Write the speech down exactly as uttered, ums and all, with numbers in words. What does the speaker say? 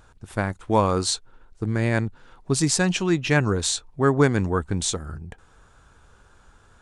The fact was, the man was essentially generous where women were concerned.